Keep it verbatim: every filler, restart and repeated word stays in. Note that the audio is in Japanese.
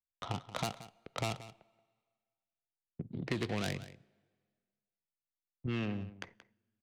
か、か、か、出てこない。うん。